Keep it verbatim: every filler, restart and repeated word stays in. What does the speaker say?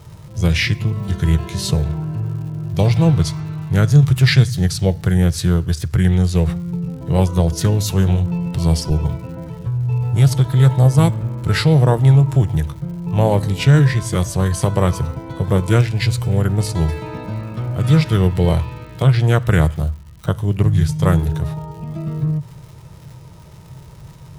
защиту и крепкий сон. Должно быть, ни один путешественник смог принять ее гостеприимный зов и воздал телу своему по заслугам. Несколько лет назад пришел в равнину путник, мало отличающийся от своих собратьев по бродяжническому ремеслу. Одежда его была так же неопрятна, как и у других странников.